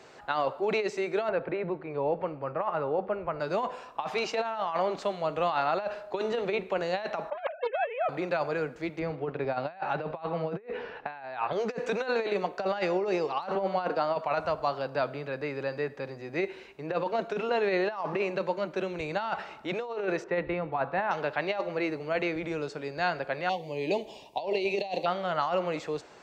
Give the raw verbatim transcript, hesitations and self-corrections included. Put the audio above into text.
நாங்கள் கூடிய சீக்கிரம் அந்த ப்ரீ புக்கிங்கை ஓப்பன் பண்ணுறோம். அதை ஓப்பன் பண்ணதும் அஃபிஷியலாக நாங்கள் அனௌன்ஸும் பண்ணுறோம். அதனால் கொஞ்சம் வெயிட் பண்ணுங்கள். தப்பு அப்படின்ற மாதிரி ஒரு ட்வீட்டையும் போட்டிருக்காங்க. அதை பார்க்கும்போது அங்கே திருநெல்வேலி மக்கள்லாம் எவ்வளோ ஆர்வமாக இருக்காங்க படத்தை பார்க்கறது அப்படின்றது இதுலேருந்தே தெரிஞ்சுது. இந்த பக்கம் திருநெல்வேலியில் அப்படியே இந்த பக்கம் திரும்பினீங்கன்னா இன்னொரு ஒரு ஸ்டேட்டையும் பார்த்தேன். அங்கே கன்னியாகுமரி, இதுக்கு முன்னாடி வீடியோவில் சொல்லியிருந்தேன், அந்த கன்னியாகுமரியிலும் அவ்வளோ ஈகராக இருக்காங்க நாலு மணி ஷோஸ்